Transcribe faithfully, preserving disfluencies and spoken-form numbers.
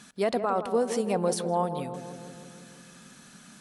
Yet about one thing I must warn you.